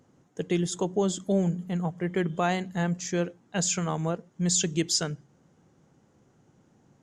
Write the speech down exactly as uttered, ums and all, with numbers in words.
The telescope was owned and operated by an amateur astronomer, Mister Gibson.